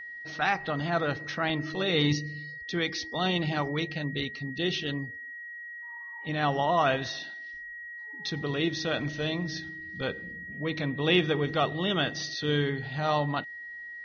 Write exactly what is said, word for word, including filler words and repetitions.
fact on how to train fleas to explain how we can be conditioned in our lives to believe certain things, that we can believe that we've got limits to how much